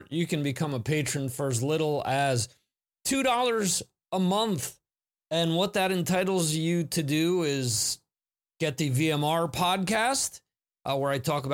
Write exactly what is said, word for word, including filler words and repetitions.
You can become a patron for as little as two dollars a month. And what that entitles you to do is get the V M R podcast, uh, where I talk about